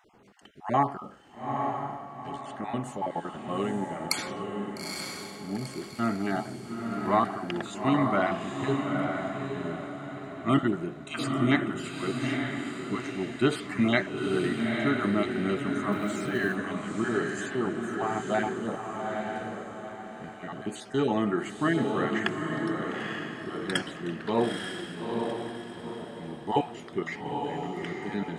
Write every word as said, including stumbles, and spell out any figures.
rocker. Just going forward and loading the gun. Once it's done that, the rocker will swing back and hit under the disconnector switch, which will disconnect the trigger mechanism from the steer, and the rear of the steer will fly back up. Now, it's still under spring pressure, but it's the bolt, the bolt's pushing it down, and